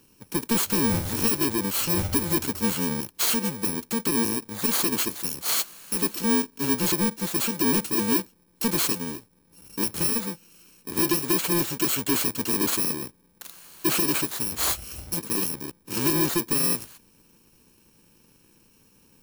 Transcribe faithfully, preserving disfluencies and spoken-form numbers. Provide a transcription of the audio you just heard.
Pour tester une vraie révolution dans votre cuisine, Philippe Bell Total vaisselle et surface. Avec lui, il est désormais plus facile de nettoyer que de salir. La preuve, regardez son efficacité sur toute la vaisselle. Et sur la surface, incroyable, rien ne répare.